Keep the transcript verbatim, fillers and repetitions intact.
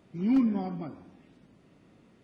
new normal